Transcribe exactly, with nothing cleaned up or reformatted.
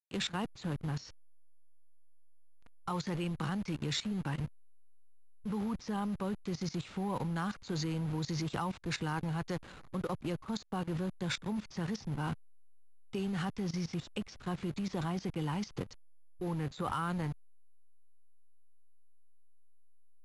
Ihr Schreibzeugnis. Außerdem brannte ihr Schienbein. Behutsam beugte sie sich vor, um nachzusehen, wo sie sich aufgeschlagen hatte und ob ihr kostbar gewirkter Strumpf zerrissen war. Den hatte sie sich extra für diese Reise geleistet, ohne zu ahnen,